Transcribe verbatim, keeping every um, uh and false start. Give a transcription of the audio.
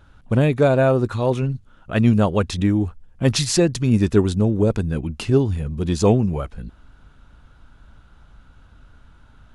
When I got out of the cauldron, I knew not what to do, and she said to me that there was no weapon that would kill him but his own weapon.